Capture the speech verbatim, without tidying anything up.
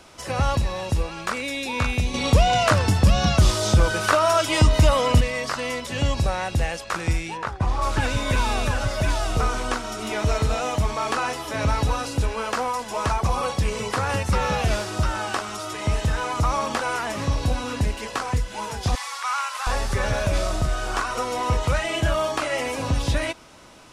Come over me. So before you go, listen to my last plea. You're the love of my life, and I was doing wrong, but I wanna do right, girl. All night, I wanna make it right, wanna change my life, girl. I don't wanna play no games.